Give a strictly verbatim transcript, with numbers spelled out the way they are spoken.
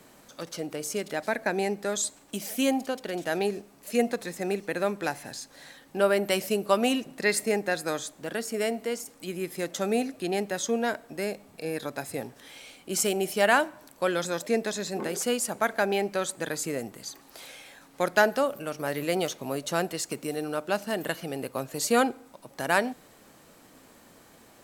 ochenta y siete aparcamientos y ciento trece mil perdón, plazas, noventa y cinco mil trescientos dos de residentes y dieciocho mil quinientos uno de eh, rotación. Y se iniciará con los doscientos sesenta y seis aparcamientos de residentes. Por tanto, los madrileños, como he dicho antes, que tienen una plaza en régimen de concesión, optarán